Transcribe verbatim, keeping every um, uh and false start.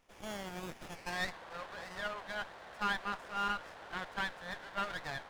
Mm, okay, a little bit of yoga, Thai massage, now time to hit the road again.